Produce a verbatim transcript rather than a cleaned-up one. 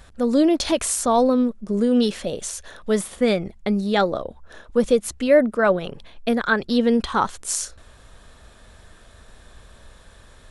The lunatic's solemn, gloomy face was thin and yellow, with its beard growing in uneven tufts.